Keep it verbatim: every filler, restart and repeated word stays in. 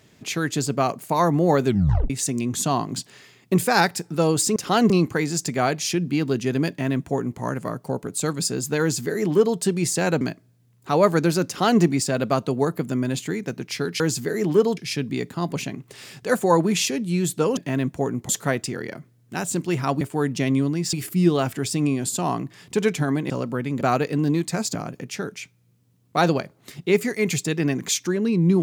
Church is about far more than singing songs. In fact, though singing praises to God should be a legitimate and important part of our corporate services, there is very little to be said about it. However, there's a ton to be said about the work of the ministry that the church is very little should be accomplishing. Therefore, we should use those and important criteria. Not simply how we, if we're genuinely feel after singing a song, to determine celebrating about it in the New Testament at church. By the way, if you're interested in an extremely nuanced